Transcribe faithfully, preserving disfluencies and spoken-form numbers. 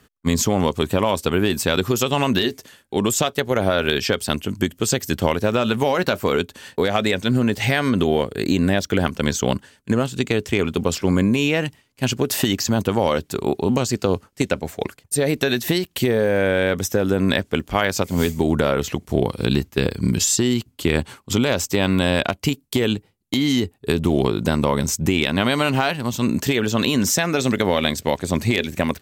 Min son var på ett kalas där bredvid, så jag hade skjutsat honom dit. Och då satt jag på det här köpcentrum byggt på sextiotalet. Jag hade aldrig varit där förut. Och jag hade egentligen hunnit hem då innan jag skulle hämta min son. Men ibland så tycker jag det är trevligt att bara slå mig ner, kanske på ett fik som jag inte varit, och, och bara sitta och titta på folk. Så jag hittade ett fik, jag beställde en äppelpaj, jag satt mig vid ett bord där och slog på lite musik. Och så läste jag en artikel i då den dagens D N. Jag menar den här, det var en sån trevlig sån insändare som brukar vara längst bak, ett sånt heligt gammalt